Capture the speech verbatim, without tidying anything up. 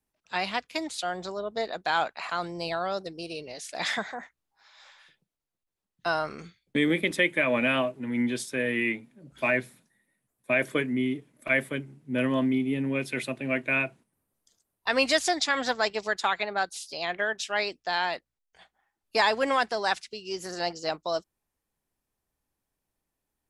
I had concerns a little bit about how narrow the meeting is there. um, I mean, we can take that one out and we can just say five, five foot me, five foot minimum median widths or something like that. I mean, just in terms of like, if we're talking about standards, right? That, yeah, I wouldn't want the left to be used as an example of